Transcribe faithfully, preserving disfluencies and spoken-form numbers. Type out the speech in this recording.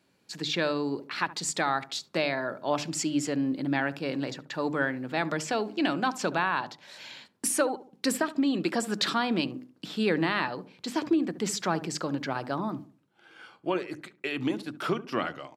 So the show had to start their autumn season in America in late October and November. So, you know, not so bad. So does that mean, because of the timing here now, does that mean that this strike is going to drag on? Well, it, it means it could drag on.